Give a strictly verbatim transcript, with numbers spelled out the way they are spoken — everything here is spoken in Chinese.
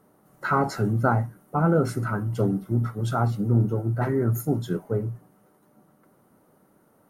他曾在巴勒斯坦种族屠杀行动中担任副指挥。